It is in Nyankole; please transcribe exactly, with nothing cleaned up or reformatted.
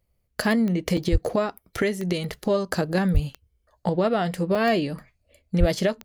kandi niritegekwa President Paul Kagame, obu abantu baayo nibakira